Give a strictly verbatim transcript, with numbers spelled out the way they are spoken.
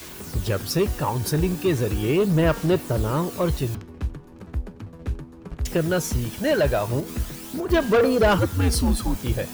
जब से काउंसलिंग के जरिए मैं अपने तनाव और चिंता करना सीखने लगा हूँ, मुझे बड़ी राहत महसूस होती है।